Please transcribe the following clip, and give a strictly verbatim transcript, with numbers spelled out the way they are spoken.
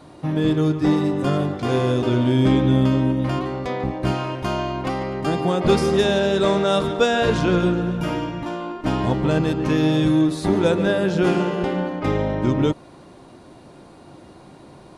Mélodie, un clair de lune, un coin de ciel en arpège, en plein été ou sous la neige, double